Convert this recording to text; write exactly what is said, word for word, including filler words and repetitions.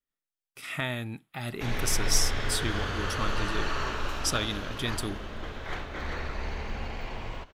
can add emphasis to what you're trying to do. So, you know, a gentle